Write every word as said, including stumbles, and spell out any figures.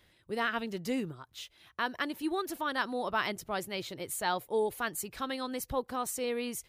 without having to do much. Um, and if you want to find out more about Enterprise Nation itself or fancy coming on this podcast series,